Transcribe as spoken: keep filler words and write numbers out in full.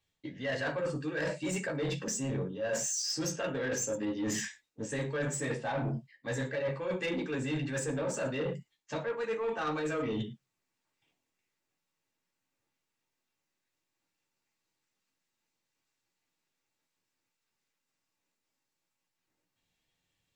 E viajar para o futuro é fisicamente possível, e é assustador saber disso. Não sei quanto você sabe, mas eu ficaria contente, inclusive, de você não saber, só para eu poder contar a mais alguém.